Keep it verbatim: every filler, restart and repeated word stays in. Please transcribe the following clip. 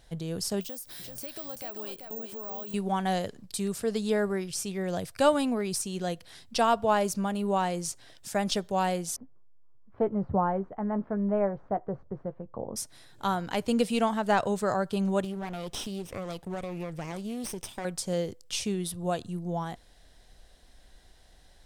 do. So just, just take a look take at a what look at overall you want to do for the year, where you see your life going, where you see like job wise, money wise, friendship wise, fitness wise, and then from there set the specific goals. Um, I think if you don't have that overarching, what do you want to achieve, or like what are your values, it's hard to choose what you want